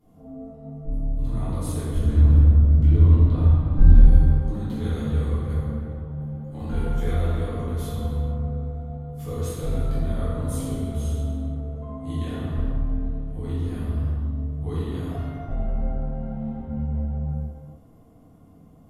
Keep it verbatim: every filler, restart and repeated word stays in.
Några andas ut ur din blunda om du inte redan gör det. Om du redan gör det så föreställ att dina ögon sluts igen och igen och igen.